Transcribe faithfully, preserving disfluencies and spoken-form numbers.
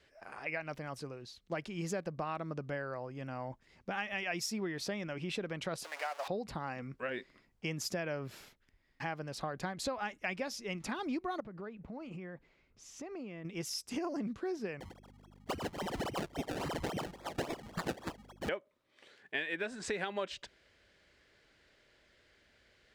I got nothing else to lose. Like, he's at the bottom of the barrel, you know. But I, I, I see what you're saying, though. He should have been trusting in God the whole time. Right. Instead of having this hard time. So I, I guess, and Tom, you brought up a great point here. Simeon is still in prison. Yep. And it doesn't say how much... T-